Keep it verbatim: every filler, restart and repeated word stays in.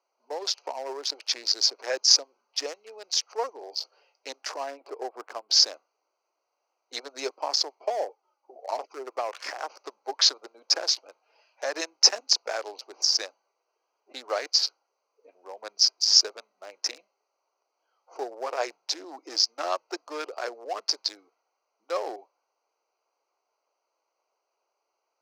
most followers of Jesus have had some genuine struggles in trying to overcome sin. Even the Apostle Paul, who authored about half the books of the New Testament, had intense battles with sin. He writes in Romans seven nineteen, "For what I do is not the good I want to do. No,